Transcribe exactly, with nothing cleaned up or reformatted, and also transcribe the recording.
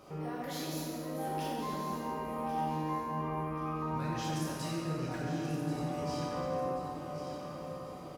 Meine Schwester Tilda, die Königin der Mädchen.